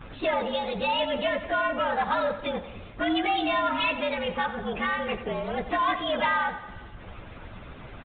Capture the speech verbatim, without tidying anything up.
show the other day with Joe Scarborough, the host, who, who you may know had been a Republican congressman, and was talking about